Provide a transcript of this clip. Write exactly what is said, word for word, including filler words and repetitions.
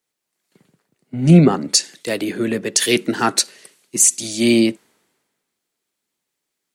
Niemand, der die Höhle betreten hat, ist je